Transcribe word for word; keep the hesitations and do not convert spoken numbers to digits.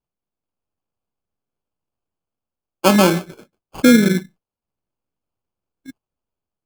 Aham. Sim.